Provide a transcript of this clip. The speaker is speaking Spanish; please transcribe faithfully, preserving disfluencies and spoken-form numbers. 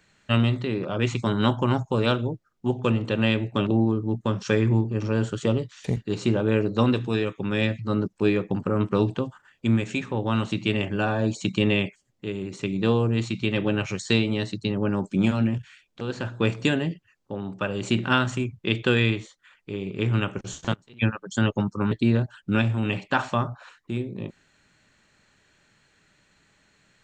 Realmente, a veces cuando no conozco de algo, busco en internet, busco en Google, busco en Facebook, en redes sociales, Sí, es decir, a ver dónde puedo ir a comer, dónde puedo ir a comprar un producto, y me fijo, bueno, si tiene likes, si tiene eh, seguidores, si tiene buenas reseñas, si tiene buenas opiniones, todas esas cuestiones, como para decir, ah, sí, esto es, eh, es una persona seria, una persona comprometida, no es una estafa, ¿sí?